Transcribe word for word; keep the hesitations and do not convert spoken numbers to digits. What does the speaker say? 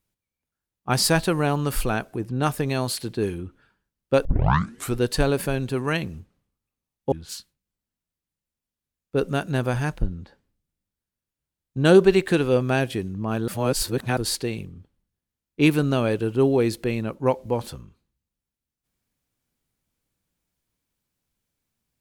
I sat around the flat with nothing else to do but for the telephone to ring. But that never happened. Nobody could have imagined my self-esteem, even though it had always been at rock bottom.